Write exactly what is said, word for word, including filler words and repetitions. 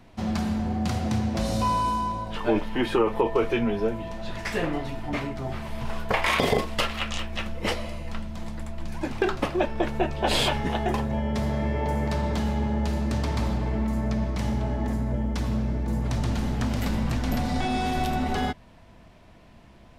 Je compte plus sur la propreté de mes habits. J'ai tellement dû prendre des gants.